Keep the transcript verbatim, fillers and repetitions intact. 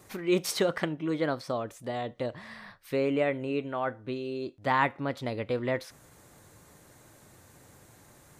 reached to a conclusion of sorts that uh, failure need not be that much negative. Let's